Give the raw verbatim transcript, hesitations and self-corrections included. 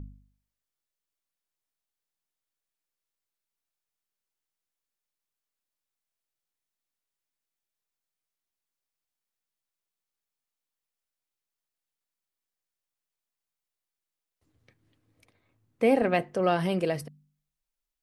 Tervetuloa henkilöstö